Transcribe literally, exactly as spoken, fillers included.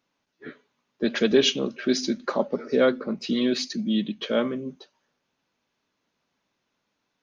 The traditional twisted copper pair continues to be determined.